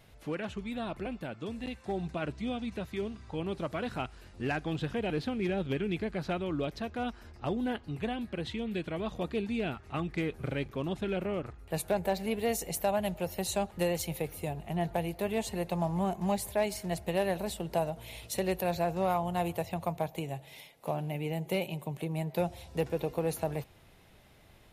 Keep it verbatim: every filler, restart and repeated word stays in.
fuera subida a planta, donde compartió habitación con otra pareja. La consejera de Sanidad, Verónica Casado, lo achaca a una gran presión de trabajo aquel día, aunque reconoce el error. Las plantas libres estaban en proceso de desinfección. En el paritorio se le tomó muestra y, sin esperar el resultado, se le trasladó a una habitación compartida, con evidente incumplimiento del protocolo establecido.